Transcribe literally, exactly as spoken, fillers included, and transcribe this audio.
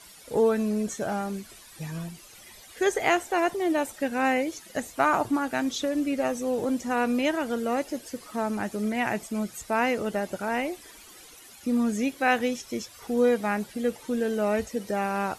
Und ähm, ja, fürs Erste hat mir das gereicht. Es war auch mal ganz schön, wieder so unter mehrere Leute zu kommen, also mehr als nur zwei oder drei. Die Musik war richtig cool, waren viele coole Leute da